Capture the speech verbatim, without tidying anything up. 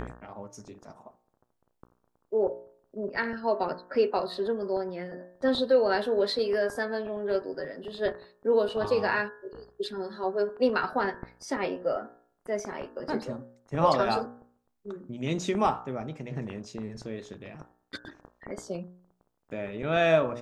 然后自己再画。我你爱好保可以保持这么多年，但是对我来说，我是一个三分钟热度的人，就是如果说这个爱好不是很好，我会立马换下一个，再下一个，这种挺好的呀。嗯，你年轻嘛，对吧？你肯定很年轻，所以是这样。还行。对，因为我